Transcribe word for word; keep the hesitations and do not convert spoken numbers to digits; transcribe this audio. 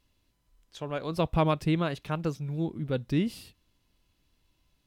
schon bei uns auch ein paar Mal Thema, ich kannte es nur über dich.